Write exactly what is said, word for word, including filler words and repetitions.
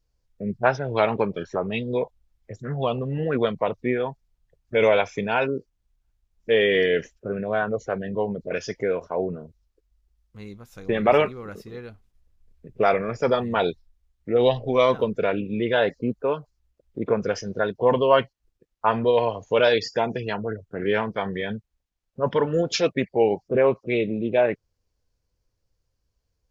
En casa jugaron contra el Flamengo, están jugando un muy buen partido, pero a la final eh, terminó ganando Flamengo, me parece que dos a uno. Me pasa que Sin con ese embargo, equipo brasilero. claro, no está tan mal. Luego han jugado No. contra Liga de Quito y contra Central Córdoba, ambos fuera de distantes y ambos los perdieron también. No por mucho, tipo, creo que Liga de